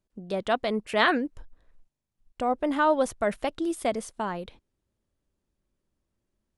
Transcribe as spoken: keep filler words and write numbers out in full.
Get up and tramp. Torpenhow was perfectly satisfied.